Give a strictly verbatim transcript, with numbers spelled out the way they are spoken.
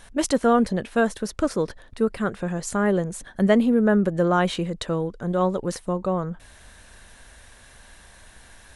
Mister Thornton at first was puzzled to account for her silence, and then he remembered the lie she had told and all that was foregone.